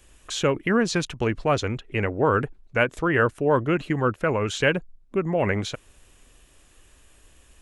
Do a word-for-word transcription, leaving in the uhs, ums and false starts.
So irresistibly pleasant, in a word, that three or four good-humored fellows said, "Good morning, sir."